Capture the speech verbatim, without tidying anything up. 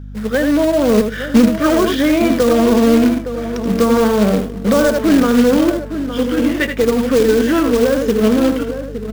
Vraiment euh, nous plonger dans, dans, dans la peau de maman, surtout du fait qu'elle emploie le jeu, voilà, c'est vraiment tout.